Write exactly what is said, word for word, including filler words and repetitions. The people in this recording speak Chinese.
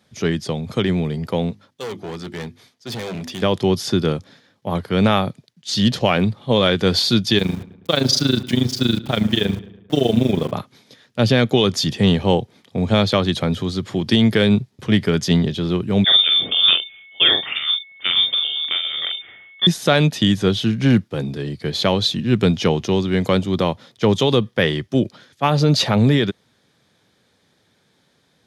追踪克里姆林宫、俄国这边，之前我们提到多次的瓦格纳集团后来的事件，算是军事叛变落幕了吧？那现在过了几天以后，我们看到消息传出是普丁跟普里格金，也就是拥第三题则是日本的一个消息，日本九州这边关注到九州的北部发生强烈的